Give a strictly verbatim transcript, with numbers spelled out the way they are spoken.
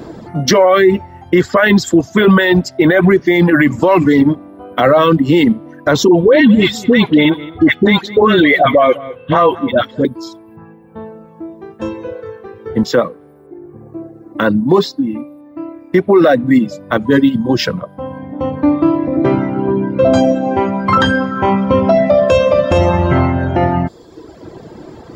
joy, he finds fulfillment in everything revolving around him. And so when he's thinking, he thinks only about how it affects himself. And mostly, people like this are very emotional.